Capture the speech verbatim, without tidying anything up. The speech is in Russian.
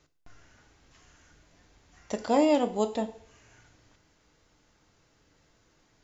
такая работа